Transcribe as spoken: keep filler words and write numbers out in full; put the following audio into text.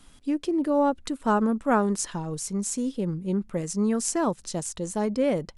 You can go up to Farmer Brown's house and see him in person yourself, just as I did.